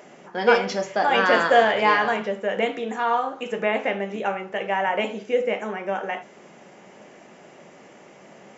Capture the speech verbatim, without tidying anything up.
like not interested not lah. interested ya yeah. not interested then Bin Hao is a very family oriented guy lah then he feels that oh my god like